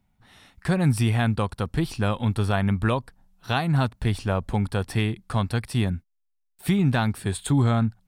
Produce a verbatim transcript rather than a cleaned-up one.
können Sie Herrn Doktor Pichler unter seinem Blog reinhardpichler punkt a t kontaktieren. Vielen Dank fürs Zuhören